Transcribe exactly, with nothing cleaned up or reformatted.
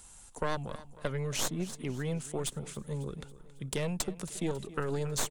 Cromwell, having received a reinforcement from England, again took the field early in the spring.